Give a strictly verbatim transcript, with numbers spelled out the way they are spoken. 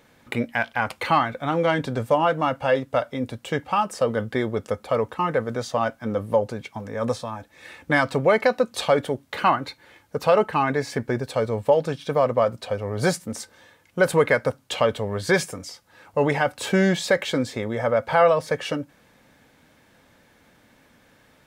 Looking at our current, and I'm going to divide my paper into two parts. So I'm going to deal with the total current over this side and the voltage on the other side. Now, to work out the total current, the total current is simply the total voltage divided by the total resistance. Let's work out the total resistance. Well, we have two sections here. We have our parallel section